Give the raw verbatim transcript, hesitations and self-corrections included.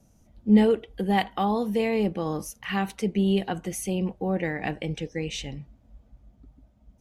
Note that all variables have to be of the same order of integration.